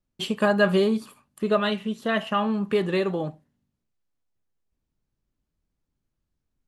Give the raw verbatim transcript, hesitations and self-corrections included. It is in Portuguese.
Acho que cada vez fica mais difícil achar um pedreiro bom.